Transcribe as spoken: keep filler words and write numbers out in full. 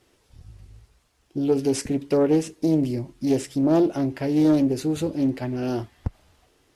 Los descriptores "indio" y "esquimal" han caído en desuso en Canadá.